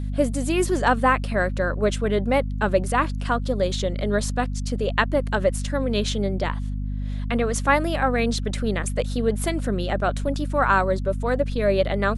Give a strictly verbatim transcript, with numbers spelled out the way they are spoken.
His disease was of that character which would admit of exact calculation in respect to the epoch of its termination in death. And it was finally arranged between us that he would send for me about twenty-four hours before the period announced